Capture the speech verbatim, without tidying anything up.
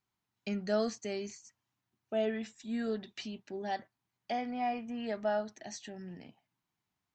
In those days, very few of the people had any idea about astronomy.